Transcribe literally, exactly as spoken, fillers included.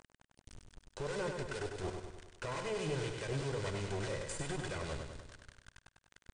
கொரநாட்டு கருப்பூர் காவேரி அணை கரையோரம் அமைந்துள்ள சிறு கிராமம்.